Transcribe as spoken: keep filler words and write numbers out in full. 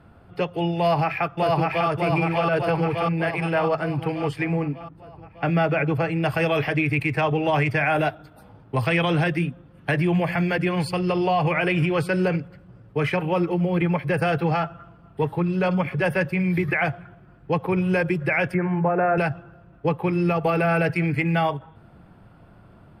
اتقوا الله حق تقاته ولا تموتن إلا وأنتم مسلمون. أما بعد، فإن خير الحديث كتاب الله تعالى، وخير الهدي هدي محمد صلى الله عليه وسلم، وشر الأمور محدثاتها، وكل محدثة بدعة، وكل بدعة ضلالة، وكل ضلالة في النار.